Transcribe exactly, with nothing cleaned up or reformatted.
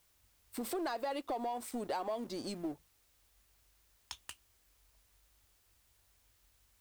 Fufu na very common food among the Igbo.